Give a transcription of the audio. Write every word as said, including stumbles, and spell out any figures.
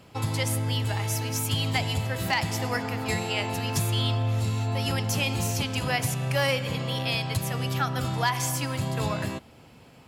Just leave us. We've seen that you perfect the work of your hands. We've seen that you intend to do us good in the end, and so we count them blessed to endure.